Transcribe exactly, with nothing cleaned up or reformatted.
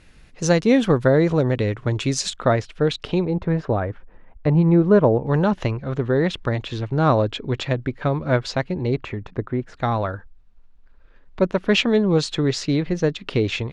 His ideas were very limited when Jesus Christ first came into his life, and he knew little or nothing of the various branches of knowledge which had become of second nature to the Greek scholar. But the fisherman was to receive his education